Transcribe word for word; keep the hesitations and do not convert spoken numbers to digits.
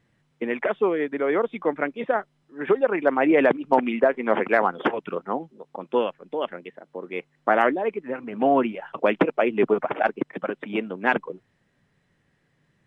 En el caso de, de lo de Orsi con franqueza, yo le reclamaría la misma humildad que nos reclama a nosotros, ¿no? Con toda, con toda franqueza, porque para hablar hay que tener memoria. A cualquier país le puede pasar que esté persiguiendo un narco, ¿no?